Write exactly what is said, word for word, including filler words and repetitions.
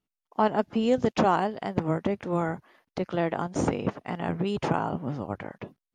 On appeal, the trial and the verdict were declared unsafe, and a retrial was ordered.